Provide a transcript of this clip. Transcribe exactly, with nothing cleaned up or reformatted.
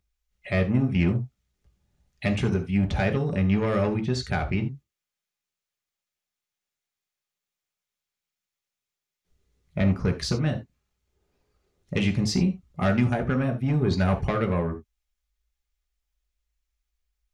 Add new view, enter the view title and U R L we just copied, and click Submit. As you can see, our new Hypermap view is now part of our